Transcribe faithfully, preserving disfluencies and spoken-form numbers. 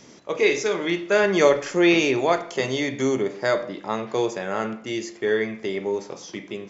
Okay, so return your tray. What can you do to help the uncles and aunties clearing tables or sweeping